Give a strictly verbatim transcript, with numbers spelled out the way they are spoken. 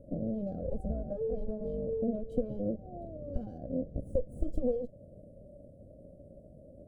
you know, it's more of a cradling, nurturing um, situation.